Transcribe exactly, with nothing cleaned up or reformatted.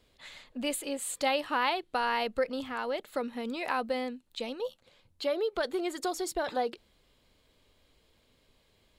This is Stay High by Brittany Howard from her new album, Jamie? Jamie, but the thing is, it's also spelled like